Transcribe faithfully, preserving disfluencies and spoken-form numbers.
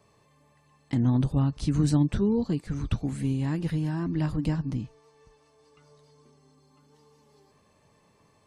Un endroit qui vous entoure et que vous trouvez agréable à regarder.